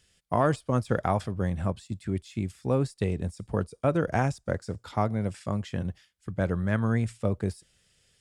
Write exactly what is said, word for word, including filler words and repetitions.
Our sponsor, AlphaBrain, helps you to achieve flow state and supports other aspects of cognitive function for better memory, focus,